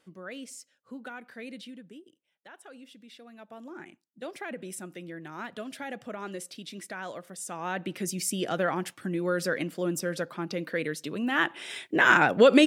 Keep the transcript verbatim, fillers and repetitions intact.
Embrace who God created you to be. That's how you should be showing up online. Don't try to be something you're not. Don't try to put on this teaching style or facade because you see other entrepreneurs or influencers or content creators doing that. Nah, what makes